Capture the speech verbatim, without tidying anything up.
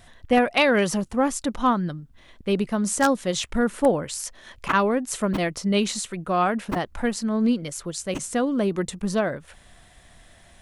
Their errors are thrust upon them. They become selfish perforce, cowards from their tenacious regard for that personal neatness which they so labor to preserve.